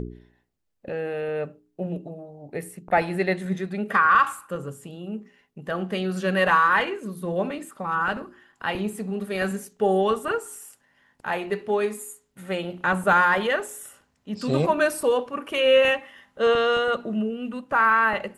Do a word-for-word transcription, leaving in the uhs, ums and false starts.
Uh, o, o, esse país ele é dividido em castas, assim. Então tem os generais, os homens, claro. Aí em segundo vem as esposas. Aí depois vem as aias. E tudo Sim. começou porque uh, o mundo tá,